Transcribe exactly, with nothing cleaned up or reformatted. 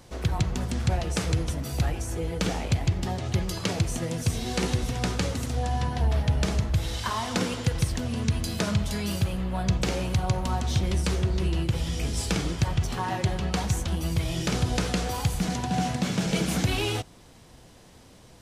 Come with prices and vices, I end up in crisis. I wake up screaming from dreaming. One day I'll watch as you're leaving, 'cause you got tired of my scheming.